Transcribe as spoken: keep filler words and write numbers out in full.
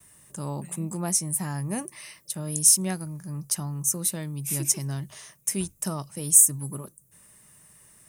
더 네. 궁금하신 사항은 저희 심야관광청 소셜미디어 채널 트위터, 페이스북으로